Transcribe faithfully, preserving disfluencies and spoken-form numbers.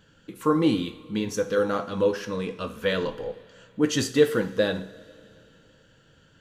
for me, means that they're not emotionally available, which is different than